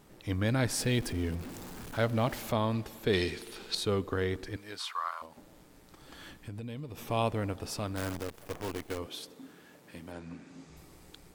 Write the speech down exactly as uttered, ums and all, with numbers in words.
Amen, I say to you, I have not found faith so great in Israel. In the name of the Father, and of the Son, and of the Holy Ghost. Amen.